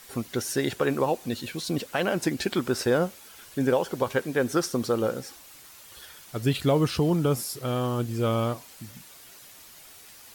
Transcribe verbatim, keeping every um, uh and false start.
Und das sehe ich bei denen überhaupt nicht. Ich wusste nicht einen einzigen Titel bisher, den sie rausgebracht hätten, der ein System-Seller ist. Also ich glaube schon, dass äh, dieser